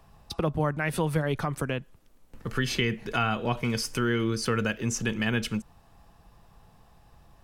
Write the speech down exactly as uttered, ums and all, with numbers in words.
hospital board, and I feel very comforted. Appreciate uh, walking us through sort of that incident management.